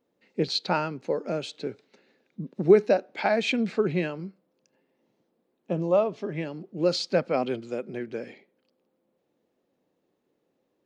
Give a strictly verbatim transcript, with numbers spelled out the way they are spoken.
It's time for us to, with that passion for Him and love for Him, let's step out into that new day.